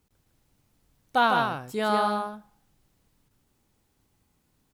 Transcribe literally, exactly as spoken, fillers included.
大家